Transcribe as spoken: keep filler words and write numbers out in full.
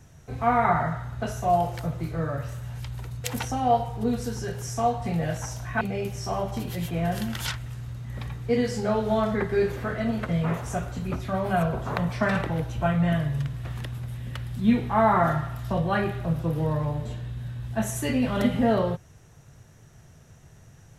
are the salt of the earth. The salt loses its saltiness, how made salty again. It is no longer good for anything except to be thrown out and trampled by men. You are the light of the world, a city on a hill